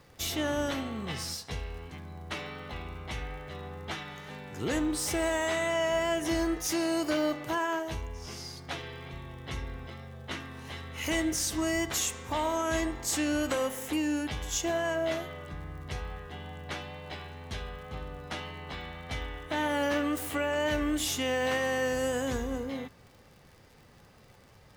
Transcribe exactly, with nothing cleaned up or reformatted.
Glimpses into the past, hints which point to the future, and friendship.